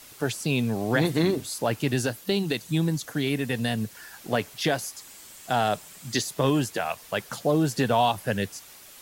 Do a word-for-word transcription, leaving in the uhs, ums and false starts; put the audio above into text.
foreseen refuse. Mm-hmm. Like it is a thing that humans created and then like just uh, disposed of, like closed it off, and it's